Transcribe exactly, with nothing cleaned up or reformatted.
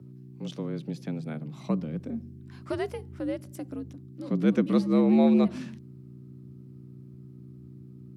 Можливо, є зміст, я не знаю, там, ходити? Ходити? Ходити – це круто. Ходити просто умовно.